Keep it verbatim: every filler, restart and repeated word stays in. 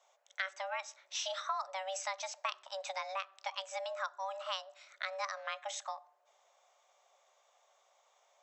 Afterwards, she hauled the researchers back into the lab to examine her own hand under a microscope.